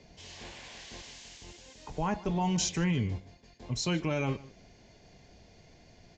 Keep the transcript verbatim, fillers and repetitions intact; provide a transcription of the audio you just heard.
Quite the long stream. I'm so glad I...